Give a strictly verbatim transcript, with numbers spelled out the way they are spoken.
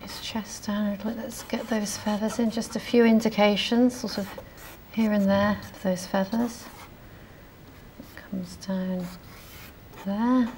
His chest down. Let's get those feathers in. Just a few indications, sort of here and there, of those feathers. It comes down there.